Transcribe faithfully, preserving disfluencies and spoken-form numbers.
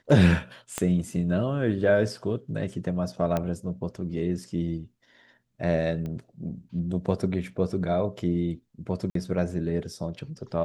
Sim, sim, não, eu já escuto, né, que tem umas palavras no português que é, no português de Portugal que o português brasileiro são tipo total